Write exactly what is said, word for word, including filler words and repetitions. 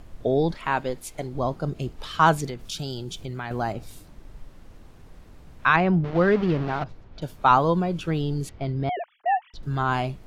old habits and welcome a positive change in my life. I am worthy enough to follow my dreams and manifest my